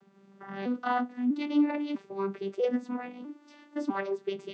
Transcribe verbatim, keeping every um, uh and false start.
I'm up and getting ready for P T this morning. This morning's P T